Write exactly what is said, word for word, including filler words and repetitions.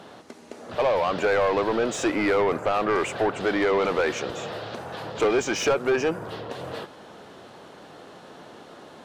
Hello, I'm J R Liverman, C E O and founder of Sports Video Innovations. So this is ShutVision.